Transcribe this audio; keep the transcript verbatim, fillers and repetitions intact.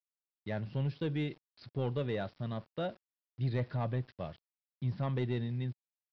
Yani sonuçta bir sporda veya sanatta bir rekabet var. İnsan bedeninin